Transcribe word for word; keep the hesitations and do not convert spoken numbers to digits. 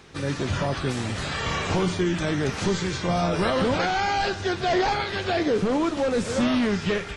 Nigga fucking pussy, nigga, pussy slide. Who would want to see you get